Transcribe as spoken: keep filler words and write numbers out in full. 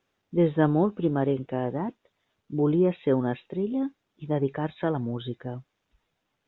Des de molt primerenca edat volia ser una estrella i dedicar-se a la música.